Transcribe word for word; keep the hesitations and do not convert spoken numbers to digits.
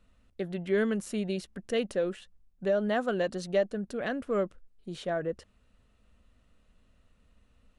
"If the Germans see these potatoes, they'll never let us get them to Antwerp," he shouted.